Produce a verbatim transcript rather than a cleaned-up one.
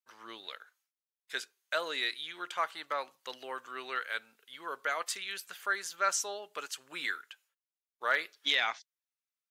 ruler. Because, Elliot, you were talking about the Lord Ruler, and you were about to use the phrase vessel, but it's weird, right? Yeah.